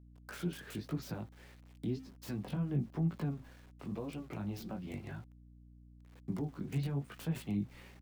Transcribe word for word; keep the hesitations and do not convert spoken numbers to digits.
Krzyż Chrystusa jest centralnym punktem w Bożym planie zbawienia. Bóg wiedział wcześniej,